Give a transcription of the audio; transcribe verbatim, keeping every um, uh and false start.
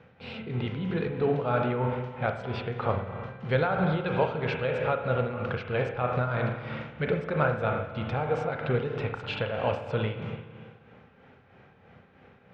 In die Bibel im Domradio, herzlich willkommen. Wir laden jede Woche Gesprächspartnerinnen und Gesprächspartner ein, mit uns gemeinsam die tagesaktuelle Textstelle auszulegen.